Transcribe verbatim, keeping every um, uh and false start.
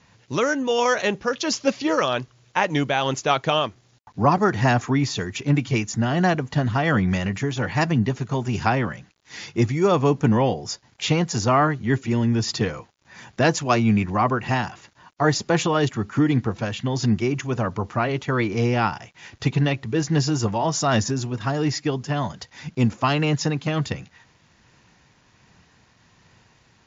Learn more and purchase the Furon at new balance dot com. Robert Half research indicates nine out of ten hiring managers are having difficulty hiring. If you have open roles, chances are you're feeling this too. That's why you need Robert Half. Our specialized recruiting professionals engage with our proprietary A I to connect businesses of all sizes with highly skilled talent in finance and accounting,